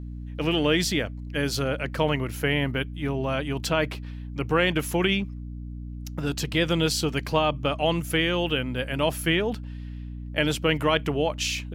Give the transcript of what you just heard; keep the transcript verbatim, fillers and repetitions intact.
a little easier as a, a Collingwood fan, but you'll uh, you'll take the brand of footy, the togetherness of the club uh, on field and and off field, and it's been great to watch.